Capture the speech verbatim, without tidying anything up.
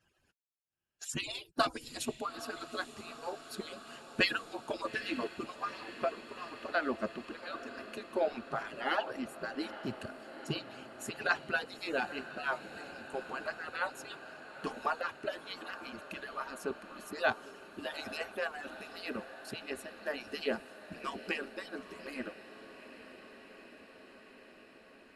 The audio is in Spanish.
Sí, también eso puede ser atractivo, sí, pero como te digo, tú no vas a buscar un producto a la loca, tú primero tienes que comparar estadísticas, ¿sí? Si las playeras están eh, con buenas ganancias, toma las playeras y es que le vas a hacer publicidad. La idea es ganar dinero, ¿sí? Esa es la idea, no perder el dinero.